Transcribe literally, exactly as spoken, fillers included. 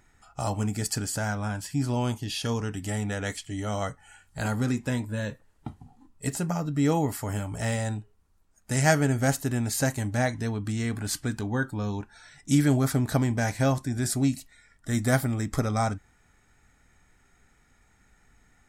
uh, when he gets to the sidelines. He's lowering his shoulder to gain that extra yard. And I really think that it's about to be over for him. And they haven't invested in a second back that would be able to split the workload. Even with him coming back healthy this week, they definitely put a lot of